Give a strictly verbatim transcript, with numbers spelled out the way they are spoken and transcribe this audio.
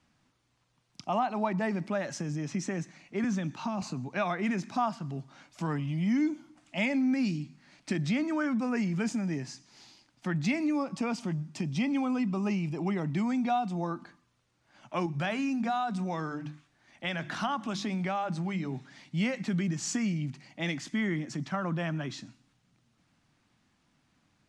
I like the way David Platt says this. He says, it is impossible, or it is possible for you and me to genuinely believe, listen to this, for genuine, to us for, to genuinely believe that we are doing God's work, obeying God's word, and accomplishing God's will, yet to be deceived and experience eternal damnation.